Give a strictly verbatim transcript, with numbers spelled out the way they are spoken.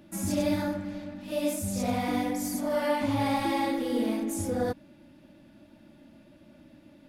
Still, his steps were heavy and slow.